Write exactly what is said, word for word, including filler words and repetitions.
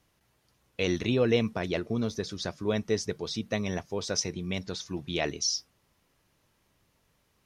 El río Lempa y algunos de sus afluentes depositan en la fosa sedimentos fluviales.